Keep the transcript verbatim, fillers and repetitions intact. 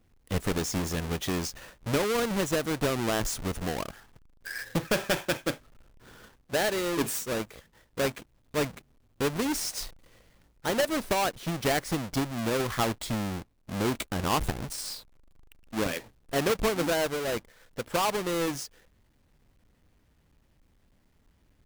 for the season, which is no one has ever done less with more. That is it's, like like like at least I never thought Hugh Jackson didn't know how to make an offense. Right. At no point was I ever like, the problem is